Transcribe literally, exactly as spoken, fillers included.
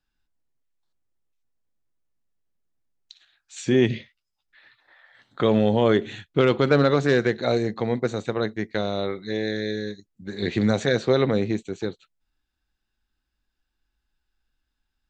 Sí, como hoy. Pero cuéntame una cosa, ¿y desde ca- eh, ¿cómo empezaste a practicar eh, de- gimnasia de suelo? Me dijiste, ¿cierto?